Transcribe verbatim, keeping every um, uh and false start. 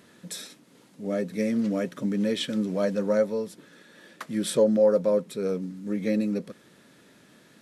Wide game, wide combinations, wide arrivals. You saw more about uh, regaining the